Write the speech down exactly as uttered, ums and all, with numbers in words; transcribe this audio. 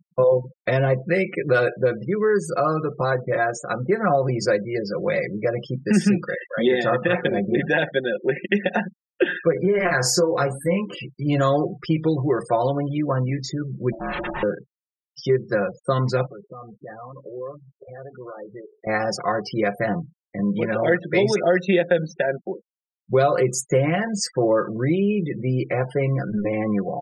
Oh, and I think the, the viewers of the podcast, I'm giving all these ideas away. We got to keep this secret, right? Yeah, definitely, definitely. Yeah. But yeah, so I think, you know, people who are following you on YouTube would give the thumbs up or thumbs down or categorize it as R T F M. And, you know, what would R T F M stand for? Well, it stands for Read the Effing Manual.